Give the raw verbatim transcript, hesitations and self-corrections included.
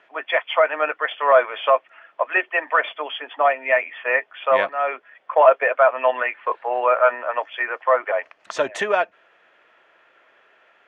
with Jeff Trenniman at Bristol Rovers. So I've, I've lived in Bristol since nineteen eighty-six, so yeah. I know quite a bit about the non-league football and, and obviously the pro game. So two out.